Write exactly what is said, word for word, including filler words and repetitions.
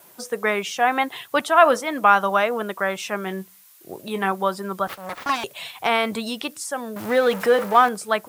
was The Greatest Showman, which I was in, by the way, when The Greatest Showman, you know, was in the black and white. And you get some really good ones, like